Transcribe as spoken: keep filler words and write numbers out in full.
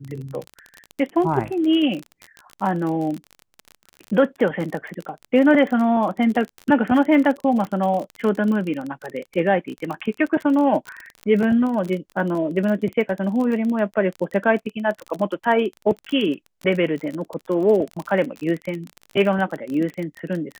じると。で、その時に、はい、あの、どっちを選択するかっていうので、その選択、なんかその選択を、まあ、そのショートムービーの中で描いていて、まあ、結局その自分のじあの自分の実生活の方よりもやっぱりこう世界的なとかもっと大大きいレベルでのことを、まあ、彼も優先、映画の中では優先するんです